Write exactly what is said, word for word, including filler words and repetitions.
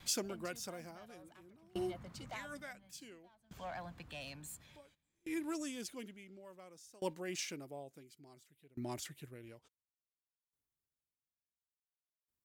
some regrets that I have, and, and I'll at the two thousand air that too. Floor Olympic Games. But it really is going to be more about a celebration of all things Monster Kid and Monster Kid Radio.